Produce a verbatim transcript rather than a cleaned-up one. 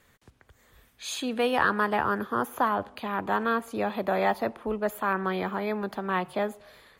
شیوهی عمل آنها سلب کردن است یا هدایت پول به سرمایه‌های متمرکز